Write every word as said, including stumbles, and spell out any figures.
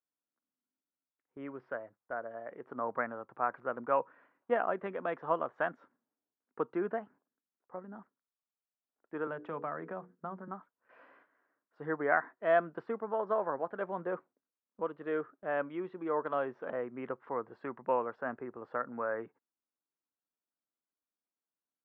he was saying that uh, it's a no-brainer that the Packers let him go. Yeah, I think it makes a whole lot of sense. But do they? Probably not. Do they let Joe Barry go? No, they're not. So here we are. Um, the Super Bowl's over. What did everyone do? What did you do? Um, usually we organise a meetup for the Super Bowl or send people a certain way.